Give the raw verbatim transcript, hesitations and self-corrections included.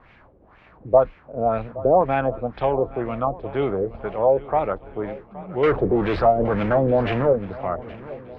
But uh, Bell Management told us we were not to do this, that all products we were to be designed in the main engineering department.